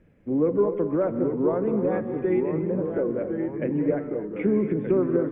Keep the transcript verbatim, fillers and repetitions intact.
liberal progressive running that state in Minnesota, and you got true conservatives